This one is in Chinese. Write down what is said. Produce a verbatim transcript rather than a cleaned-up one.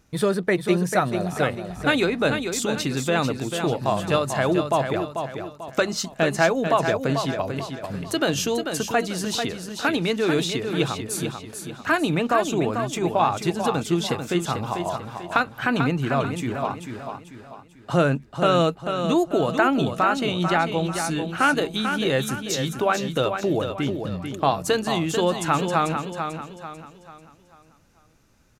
你说是被盯上了啦。对，那有一本书其实非常的不错哈，叫《财务报表分析》呃，《财务报表分析宝典》。这本书是会计师写的，它里面就有写一行字，它里面告诉我一句话，其实这本书写得非常好啊。它它里面提到一句话，很呃，如果当你发现一家公司它的 E P S 极端的不稳定，哦，甚至于说常常。